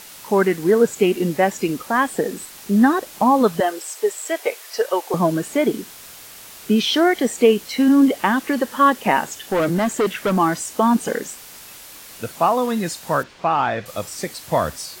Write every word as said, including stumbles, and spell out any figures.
corded real estate investing classes, not all of them specific to Oklahoma City. Be sure to stay tuned after the podcast for a message from our sponsors. The following is part five of six parts